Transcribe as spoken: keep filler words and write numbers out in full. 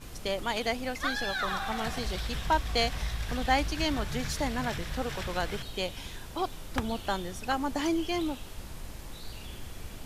して、まあ、枝広選手がこの中村選手を引っ張ってこのだいいちゲームをじゅういちたいななで取ることができておっと思ったんですが、まあ、だいにゲーム